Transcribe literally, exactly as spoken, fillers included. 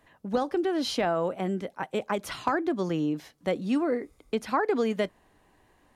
Welcome to the show. And it's hard to believe that you were, it's hard to believe that